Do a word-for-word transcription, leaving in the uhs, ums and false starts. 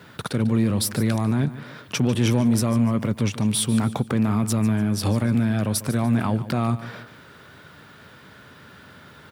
ktoré boli rozstrielané, čo bolo tiež veľmi zaujímavé, pretože tam sú na kope nahádzané zhorené, rozstrielané autá.